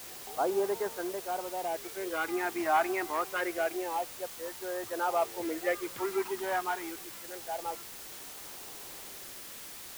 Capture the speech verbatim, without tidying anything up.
भाई ये देखिए संडे कार बाजार आ चुके हैं, गाड़ियाँ अभी आ रही हैं, बहुत सारी गाड़ियाँ। आज की अपडेट जो है जनाब आपको मिल जाएगी। फुल वीडियो जो है हमारे यूट्यूब चैनल कार मार्केट